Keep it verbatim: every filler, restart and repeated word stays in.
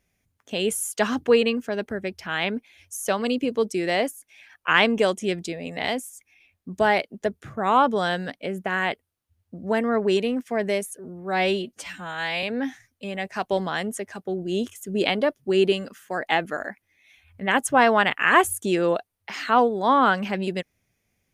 Okay, stop waiting for the perfect time. So many people do this. I'm guilty of doing this. But the problem is that when we're waiting for this right time in a couple months, a couple weeks, we end up waiting forever. And that's why I want to ask you, how long have you been